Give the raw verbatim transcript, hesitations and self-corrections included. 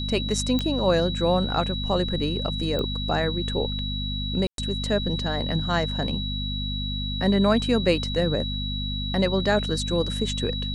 Take the stinking oil drawn out of polypody of the oak by a retort, mixed with turpentine and hive honey, and anoint your bait therewith, and it will doubtless draw the fish to it.